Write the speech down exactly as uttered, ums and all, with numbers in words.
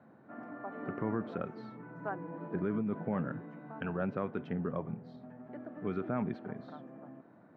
The proverb says, they live in the corner and rent out the chamber ovens. It was a family space.